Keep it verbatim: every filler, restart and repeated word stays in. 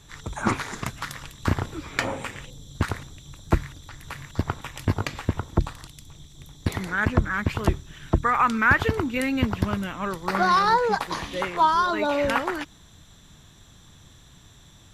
Imagine actually, bro, imagine getting enjoyment out of ruining other people's days. Like, hell